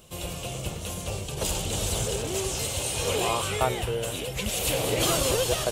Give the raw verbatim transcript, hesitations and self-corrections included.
Makan tuh ya.